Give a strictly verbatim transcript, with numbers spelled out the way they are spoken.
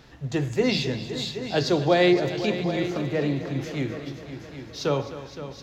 divisions as a way of keeping you from getting confused. So